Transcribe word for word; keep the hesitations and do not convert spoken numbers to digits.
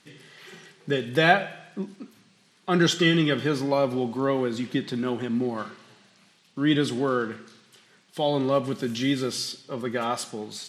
that that understanding of his love will grow as you get to know him more. Read his word. Fall in love with the Jesus of the Gospels.